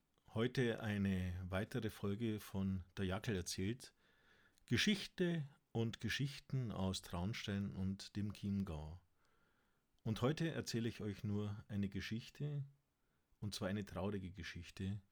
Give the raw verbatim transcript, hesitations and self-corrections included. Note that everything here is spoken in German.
Heute eine weitere Folge von Der Jackel erzählt. Geschichte und Geschichten aus Traunstein und dem Chiemgau. Und heute erzähle ich euch nur eine Geschichte, und zwar eine traurige Geschichte,